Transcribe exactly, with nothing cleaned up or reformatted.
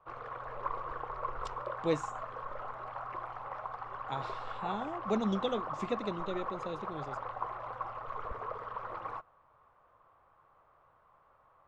Pues, ajá. Bueno, nunca lo. Fíjate que nunca había pensado esto como es esto.